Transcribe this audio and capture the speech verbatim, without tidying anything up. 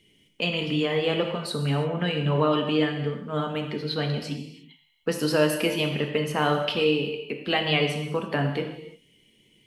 en el día a día lo consume a uno y uno va olvidando nuevamente sus sueños. Y pues tú sabes que siempre he pensado que planear es importante.